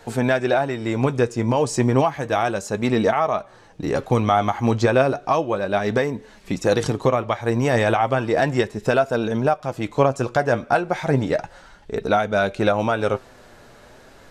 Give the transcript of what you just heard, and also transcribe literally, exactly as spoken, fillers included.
في النادي الأهلي لمدة موسم واحد على سبيل الإعارة ليكون مع محمود جلال أول لاعبين في تاريخ الكرة البحرينية يلعبان لأندية الثلاثة العملاقة في كرة القدم البحرينية، إذ لعب كلاهما للرفاق